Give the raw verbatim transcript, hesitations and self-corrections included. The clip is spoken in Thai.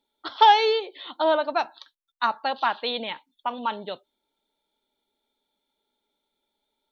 เฮ้ย เออ เราก็แบบ อาฟเตอร์ปาร์ตีเนี่ยต้องมันหยด